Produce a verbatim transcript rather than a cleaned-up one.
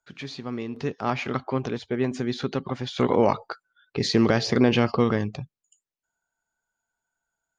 Successivamente, Ash racconta l'esperienza vissuta al professor Oak, che sembra esserne già al corrente.